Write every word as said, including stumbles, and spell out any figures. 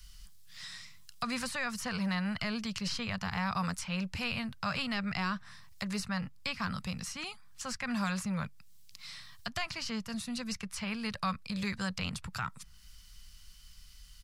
Og vi forsøger at fortælle hinanden alle de klichéer, der er om at tale pænt, og en af dem er, at hvis man ikke har noget pænt at sige, så skal man holde sin mund. Og den kliché, den synes jeg, vi skal tale lidt om i løbet af dagens program.